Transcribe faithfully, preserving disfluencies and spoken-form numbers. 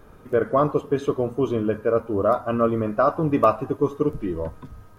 per quanto spesso confusi in letteratura, hanno alimentato un dibattito costruttivo.